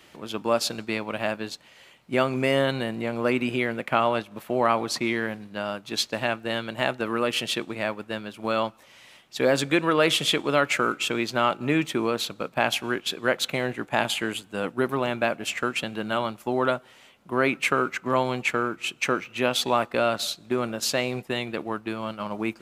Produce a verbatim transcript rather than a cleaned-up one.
It was a blessing to be able to have his young men and young lady here in the college before I was here, and uh, just to have them and have the relationship we have with them as well. So he has a good relationship with our church, so he's not new to us, but Pastor Rich, Rex Carringer pastors the Riverland Baptist Church in Denellen, Florida. Great church, growing church, church just like us, doing the same thing that we're doing on a weekly